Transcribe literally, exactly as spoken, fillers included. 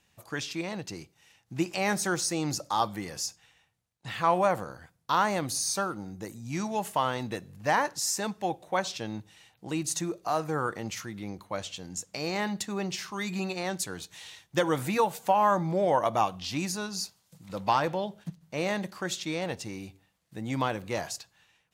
of Christianity? The answer seems obvious. However, I am certain that you will find that that simple question leads to other intriguing questions and to intriguing answers that reveal far more about Jesus, the Bible, and Christianity than you might have guessed.